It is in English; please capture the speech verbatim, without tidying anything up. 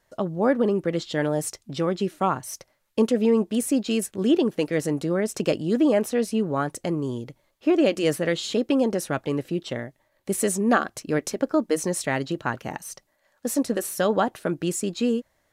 award-winning British journalist Georgie Frost, interviewing B C G's leading thinkers and doers to get you the answers you want and need. Hear the ideas that are shaping and disrupting the future. This is not your typical business strategy podcast. Listen to the So What from B C G